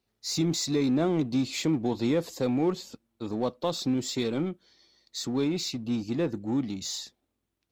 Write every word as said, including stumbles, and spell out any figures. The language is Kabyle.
S yimeslayen-a i d-yekcem Buḍyaf tamurt d waṭas n usirem s wayes i d-yegla deg wul-is.